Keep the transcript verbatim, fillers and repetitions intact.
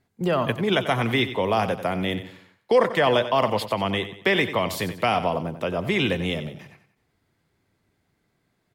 Joo. Että millä tähän viikkoon lähdetään, niin korkealle arvostamani Pelicansin päävalmentaja Ville Nieminen.